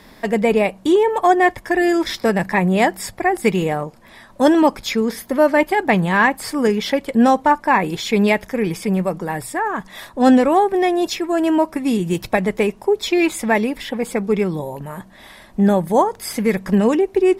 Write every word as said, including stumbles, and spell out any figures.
Благодаря им он открыл, что, наконец, прозрел. Он мог чувствовать, обонять, слышать, но пока еще не открылись у него глаза, он ровно ничего не мог видеть под этой кучей свалившегося бурелома. Но вот сверкнули перед